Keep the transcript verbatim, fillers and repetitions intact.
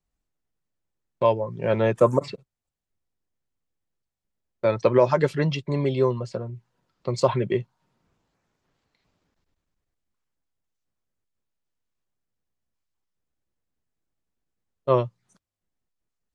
طبعا يعني. طب مثلا يعني طب لو حاجة في رينج اتنين مليون مثلا، تنصحني بإيه؟ اه.